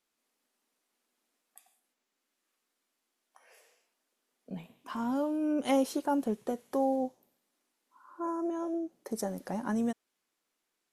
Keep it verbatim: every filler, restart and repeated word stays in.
네, 다음에 시간 될 때 또 하면 되지 않을까요? 아니면